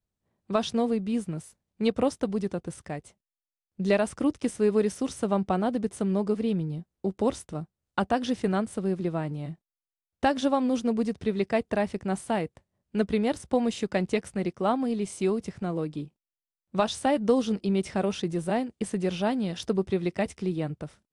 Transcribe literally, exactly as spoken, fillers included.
Ваш новый бизнес не просто будет отыскать. Для раскрутки своего ресурса вам понадобится много времени, упорства, а также финансовые вливания. Также вам нужно будет привлекать трафик на сайт, например, с помощью контекстной рекламы или эс и о-технологий. Ваш сайт должен иметь хороший дизайн и содержание, чтобы привлекать клиентов.